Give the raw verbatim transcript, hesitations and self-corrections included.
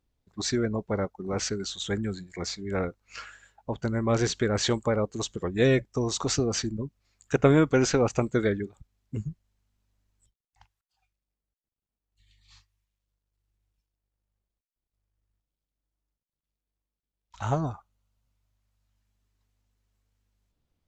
inclusive no para acordarse de sus sueños y recibir a, a obtener más inspiración para otros proyectos, cosas así, ¿no? Que también me parece bastante de ayuda. Ujú. Ah,